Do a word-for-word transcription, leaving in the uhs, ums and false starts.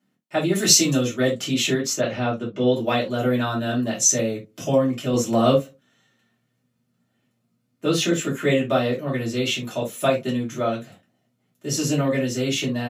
Have you ever seen those red t-shirts that have the bold white lettering on them that say, "Porn kills love"? Those shirts were created by an organization called Fight the New Drug. This is an organization that